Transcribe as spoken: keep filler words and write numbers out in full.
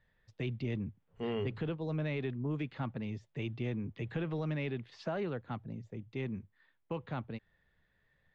They didn't. Hmm. They could have eliminated movie companies. They didn't. They could have eliminated cellular companies. They didn't. Book companies.